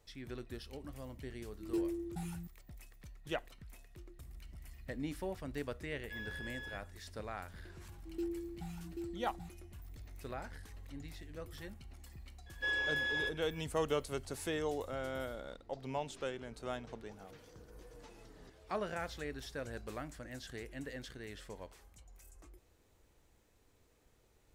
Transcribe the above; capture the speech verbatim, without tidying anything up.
Hier wil ik dus ook nog wel een periode door. Ja. Het niveau van debatteren in de gemeenteraad is te laag. Ja. Te laag? In, die, in welke zin? Het, het niveau dat we te veel uh, op de man spelen en te weinig op de inhoud. Alle raadsleden stellen het belang van Enschede en de Enschedeërs voorop.